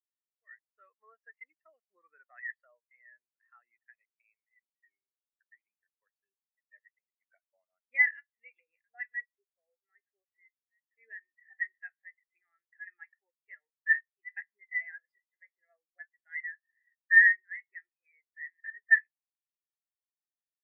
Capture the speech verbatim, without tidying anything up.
Of course. So, Melissa, can you tell us a little bit about yourself and how you kind of came into creating your courses and everything that you've got going on? Yeah, absolutely. Like most people, my courses uh, too and have ended up focusing on kind of my core skills. But you know, back in the day, I was just a regular old web designer, and I had young kids, and at a certain